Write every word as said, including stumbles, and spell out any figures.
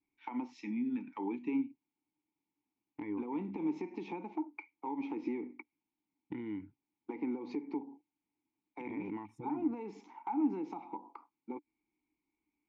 خمس سنين من اول تاني. ايوه لو انت ما سبتش هدفك هو مش هيسيبك، امم لكن لو سبته هيرميك. مع السلامه. عامل زي عامل زي صاحبك، لو